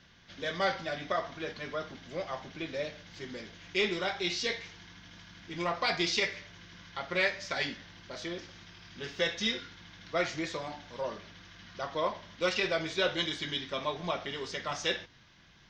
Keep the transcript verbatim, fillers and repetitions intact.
Les mâles qui n'arrivent pas à accoupler les femelles vont accoupler les femelles. Et il y aura échec. Il n'y aura pas d'échec après saillie. Parce que le fertile va jouer son rôle. D'accord? Donc, chers amis, si vous avez besoin de ce médicament, vous m'appelez au cinquante-sept